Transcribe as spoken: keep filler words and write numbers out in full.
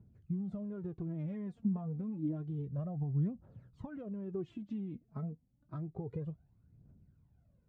윤석열 대통령의 해외 순방 등 이야기 나눠보고요. 설 연휴에도 쉬지 않, 않고 계속